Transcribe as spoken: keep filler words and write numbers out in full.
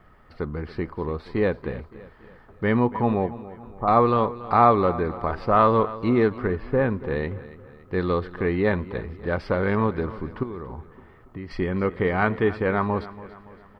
Este versículo siete. Vemos como Pablo habla del pasado y el presente de los creyentes. Ya sabemos del futuro, diciendo que antes éramos